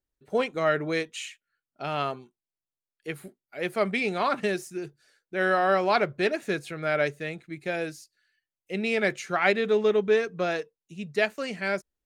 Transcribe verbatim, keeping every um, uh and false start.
point guard, which um, if if I'm being honest, there are a lot of benefits from that, I think, because Indiana tried it a little bit, but he definitely has